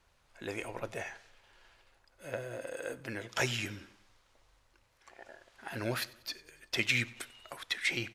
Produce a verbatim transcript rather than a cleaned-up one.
الذي أورده ابن القيم عن وفد تجيب أو تجيب